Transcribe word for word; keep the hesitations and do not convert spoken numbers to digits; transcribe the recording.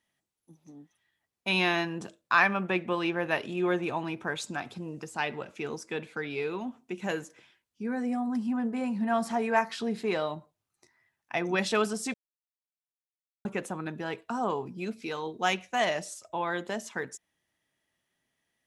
Mhm. And I'm a big believer that you are the only person that can decide what feels good for you because you are the only human being who knows how you actually feel. I wish I was a super look at someone and be like, "Oh, you feel like this or this hurts."